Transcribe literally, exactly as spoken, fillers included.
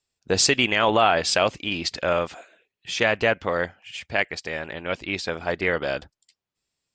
The city now lies south-east of Shahdadpur, Pakistan and north-east of Hyderabad.